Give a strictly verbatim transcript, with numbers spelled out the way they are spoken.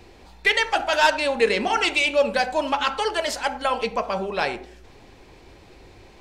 Kini pagpagagiw diri mo ni giingon ka kung maatol ganis adlaw ang ipapahulay.